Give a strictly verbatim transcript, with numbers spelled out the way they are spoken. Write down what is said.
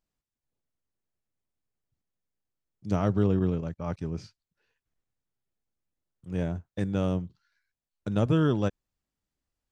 No, I really, really like Oculus. Yeah. And um another like